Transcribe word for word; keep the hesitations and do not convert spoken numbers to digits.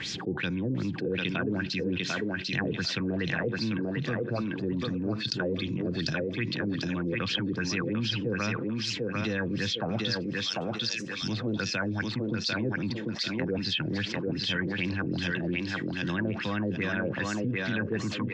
proklamieren und äh, genau nach diesen professionelle Daten den notwendigen Oversight und man ja doch schon wieder sehr unsicher war, wie der, wie der Start ist, muss man das sagen, muss man das sagen, und die funktioniert, und das schon Harry Kane hat, Harry Kane hat neun vorne, der